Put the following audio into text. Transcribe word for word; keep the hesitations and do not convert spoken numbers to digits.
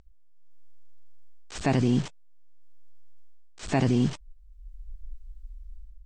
Fetty. Fetty.